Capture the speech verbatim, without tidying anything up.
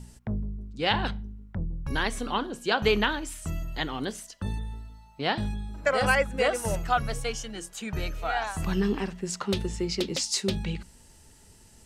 Yeah. Nice and honest. Yeah, they're nice and honest. Yeah. This, this conversation is too big for yeah. us. Bonang Arthur's conversation is too big.